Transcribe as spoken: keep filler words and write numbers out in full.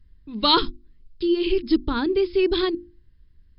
ਵਾਹ, ਕੀ ਇਹ ਜਾਪਾਨ ਦੇ ਸੇਬ ਹਨ?